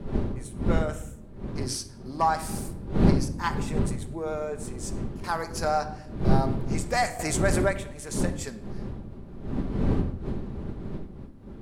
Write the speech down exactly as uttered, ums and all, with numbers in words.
his birth, his life, his actions, his words, his character, um, his death, his resurrection, his ascension.